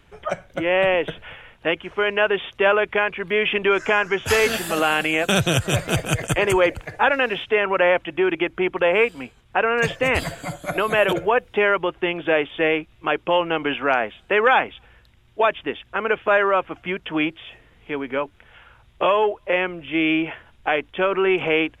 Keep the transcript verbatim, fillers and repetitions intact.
Yes. Thank you for another stellar contribution to a conversation, Melania. Anyway, I don't understand what I have to do to get people to hate me. I don't understand. No matter what terrible things I say, my poll numbers rise. They rise. Watch this. I'm going to fire off a few tweets. Here we go. O M G, I totally hate